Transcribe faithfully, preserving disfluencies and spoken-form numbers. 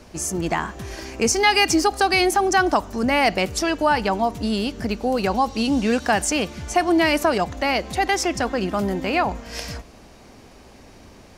있습니다. 신약의 지속적인 성장 덕분에 매출과 영업이익 그리고 영업이익률까지 세 분야에서 역대 최대 실적을 이뤘는데요.